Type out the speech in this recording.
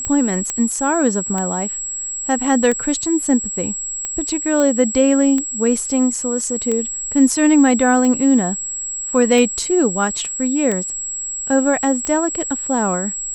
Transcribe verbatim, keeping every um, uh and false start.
disappointments and sorrows of my life have had their Christian sympathy, particularly the daily, wasting solicitude concerning my darling Una, for they too watched for years over as delicate a flower